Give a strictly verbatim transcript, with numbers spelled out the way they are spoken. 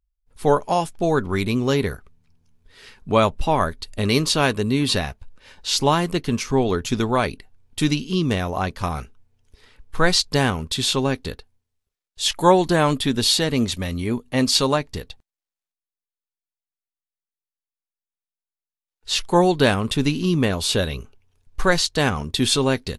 for off-board reading later. While parked and inside the News app, slide the controller to the right to the email icon. Press down to select it. Scroll down to the Settings menu and select it. Scroll down to the Email setting. Press down to select it.